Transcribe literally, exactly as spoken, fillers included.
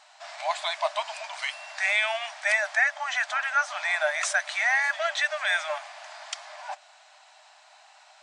Mostra aí pra todo mundo ver. Tem um, tem até com injetor de gasolina. Isso aqui é bandido mesmo.